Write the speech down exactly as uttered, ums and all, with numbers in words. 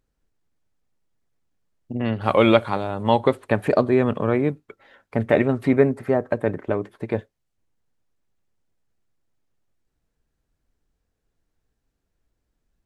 مم، هقول لك على موقف كان في قضية من قريب. كان تقريبا في بنت فيها اتقتلت لو تفتكر.